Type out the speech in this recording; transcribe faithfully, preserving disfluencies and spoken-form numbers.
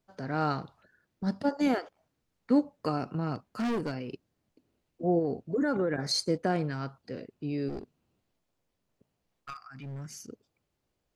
たら、またね、どっか、まあ、海外をブラブラしてたいなっていうあります。